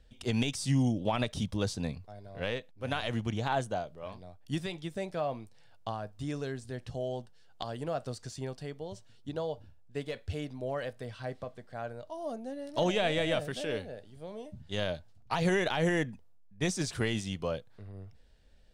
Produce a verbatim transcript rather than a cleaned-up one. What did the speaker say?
it makes you want to keep listening. I know, right? But not everybody has that, bro. I know. You think you think um uh dealers, they're told uh you know, at those casino tables, you know, they get paid more if they hype up the crowd and oh nah, nah, nah, oh yeah yeah yeah nah, for nah, sure. Nah, nah. You feel me? Yeah, I heard I heard this is crazy, but. Mm-hmm.